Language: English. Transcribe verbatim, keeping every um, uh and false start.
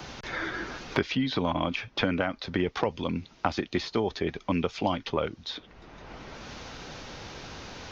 The fuselage turned out to be a problem as it distorted under flight loads.